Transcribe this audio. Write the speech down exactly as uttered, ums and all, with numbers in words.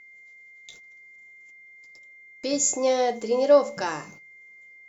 песня тренировка